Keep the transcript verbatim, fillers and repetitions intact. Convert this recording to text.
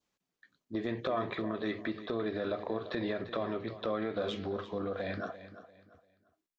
Diventò anche uno dei pittori della corte di Antonio Vittorio d'Asburgo-Lorena.